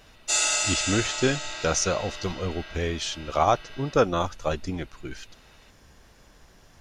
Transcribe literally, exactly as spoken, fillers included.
Ich möchte, dass er auf dem Europäischen Rat und danach drei Dinge prüft.